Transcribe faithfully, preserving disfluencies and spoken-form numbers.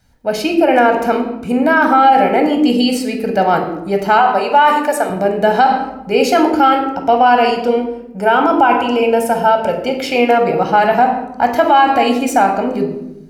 वशीकरणार्थं भिन्नाः रणनीतिः स्वीकृतवान्, यथा वैवाहिकसम्बन्धः, देशमुखान् अपवारयितुं ग्रामपाटिलेन सह प्रत्यक्षेण व्यवहारः अथवा तैः साकं युद्धः।